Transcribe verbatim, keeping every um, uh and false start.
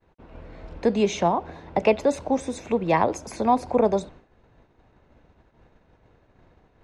Tot i això, aquests dos cursos fluvials són els corredors